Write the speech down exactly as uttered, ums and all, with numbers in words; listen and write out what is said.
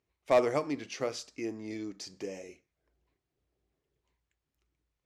Father, help me to trust in you today.